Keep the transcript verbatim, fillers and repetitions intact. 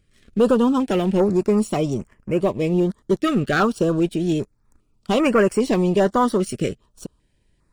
美國總統特朗普已經誓言，美國永遠亦都唔搞社會主義。喺美國歷史上面嘅多數時期，